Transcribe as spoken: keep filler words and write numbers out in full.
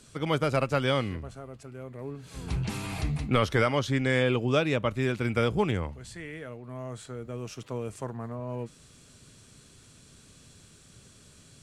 ¿Cómo estás, Arratsaldeon? ¿Qué pasa, Arratsaldeon, Raúl? Nos quedamos sin el Gudari a partir del treinta de junio. Pues sí, algunos, eh, dado su estado de forma, ¿no?